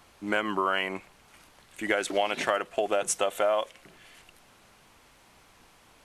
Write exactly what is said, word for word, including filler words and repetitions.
membrane. If you guys want to try to pull that stuff out,